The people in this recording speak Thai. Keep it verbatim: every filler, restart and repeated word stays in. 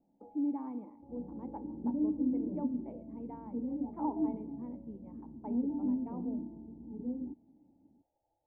ที่ไม่ได้เนี่ยคุณสามารถจัดจัดรถเป็นเที่ยวพิเศษให้ได้ถ้าออกภายในสิบห้านาทีเนี่ยค่ะไปถึงประมาณเก้าโมง